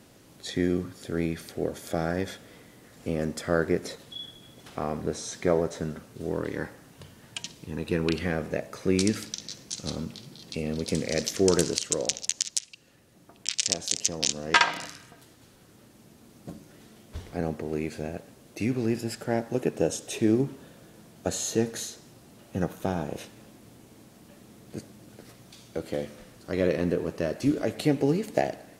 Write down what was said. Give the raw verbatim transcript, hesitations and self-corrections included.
two, three, four, five, and target um, the skeleton warrior. And again, we have that cleave, um, and we can add four to this roll. Has to kill him, right? I don't believe that. Do you believe this crap? Look at this. Two, a six, and a five. Okay, I gotta end it with that. Do you, I can't believe that.